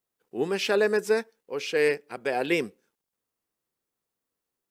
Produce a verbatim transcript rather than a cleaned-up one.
הוא משלם את זה, או שהבעלים